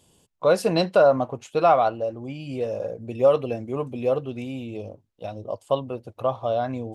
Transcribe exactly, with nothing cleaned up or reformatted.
كويس ان انت ما كنتش بتلعب على الوي آه، بلياردو، لان بيقولوا البلياردو دي آه، يعني الاطفال بتكرهها يعني،